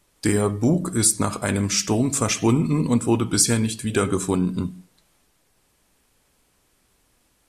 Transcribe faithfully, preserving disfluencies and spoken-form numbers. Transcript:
Der Bug ist nach einem Sturm verschwunden und wurde bisher nicht wiedergefunden.